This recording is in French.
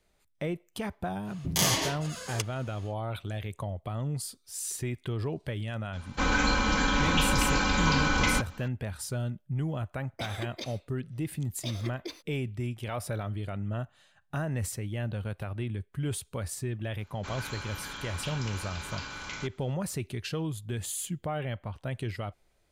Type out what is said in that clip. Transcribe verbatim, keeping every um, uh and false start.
Être capable d'attendre avant d'avoir la récompense, c'est toujours payant dans la vie. Même si c'est inné pour certaines personnes, nous, en tant que parents, on peut définitivement aider grâce à l'environnement en essayant de retarder le plus possible la récompense et la gratification de nos enfants. Et pour moi, c'est quelque chose de super important que je vais